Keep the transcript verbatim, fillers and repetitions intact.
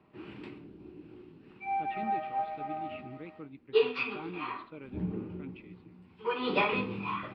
Facendo ciò stabilisce un record di precocità nella storia del volo francese.